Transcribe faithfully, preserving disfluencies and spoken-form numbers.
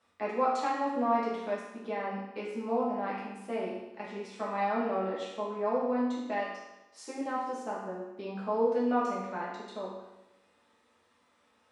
At what time of night it first began is more than I can say, at least from my own knowledge, for we all went to bed soon after supper, being cold and not inclined to talk.